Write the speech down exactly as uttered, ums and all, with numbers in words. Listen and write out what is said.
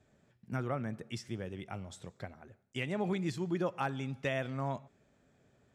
Naturalmente iscrivetevi al nostro canale. E andiamo quindi subito all'interno